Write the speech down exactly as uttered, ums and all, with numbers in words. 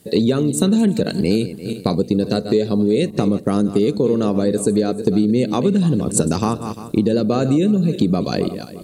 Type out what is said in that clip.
යං සඳහන් කරන්නේ පවතින තත්ත්වය හමුවේ තම ප්‍රාන්තයේ කොරෝනා වෛරස ව්‍යාප්ත වීමේ අවධානමක් සඳහා ඉඩ ලබා දිය නොහැකි බවයි.